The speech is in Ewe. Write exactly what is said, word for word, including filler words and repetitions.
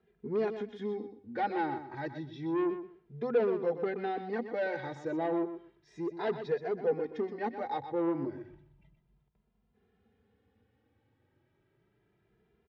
míatutu Ghana hadzidziwo do ɖe ŋgɔgbe na míaƒe haselawo si adze egɔme tso míaƒe aƒewo me.